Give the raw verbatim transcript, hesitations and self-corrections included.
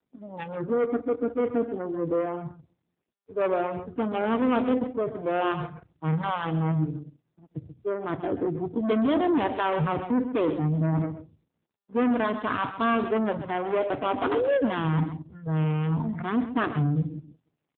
Itu titik-titik lagu doang. Udah bang, kita malam mata kita sudah mana kecil mata ibu itu beneran nggak tahu how to say kan. Gue merasa apa, gue nggak bisa lihat atau apa ini nah, nah rasa kan.